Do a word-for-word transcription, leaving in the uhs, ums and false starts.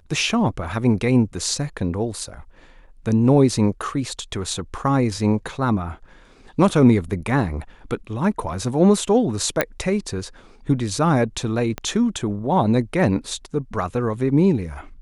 The sharper having gained the second also, the noise increased to a surprising clamour, not only of the gang, but likewise of almost all the spectators, who desired to lay two to one against the brother of Emilia.